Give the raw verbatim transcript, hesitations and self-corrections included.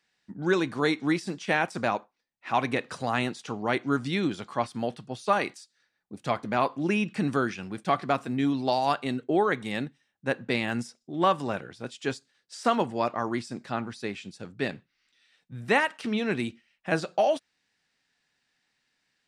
really great recent chats about how to get clients to write reviews across multiple sites. We've talked about lead conversion. We've talked about the new law in Oregon that bans love letters. That's just some of what our recent conversations have been. That community has also